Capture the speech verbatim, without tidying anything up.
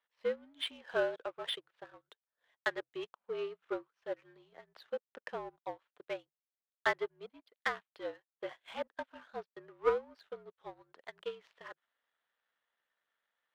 Soon she heard a rushing sound, and a big wave rose suddenly and swept the comb off the bank. And a minute after, the head of her husband rose from the pond and gazed at her.